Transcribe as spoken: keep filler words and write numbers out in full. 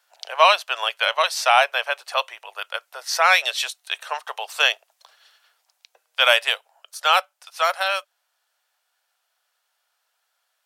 I've always been like that. I've always sighed, and I've had to tell people that, that, that sighing is just a comfortable thing that I do. It's not, it's not how...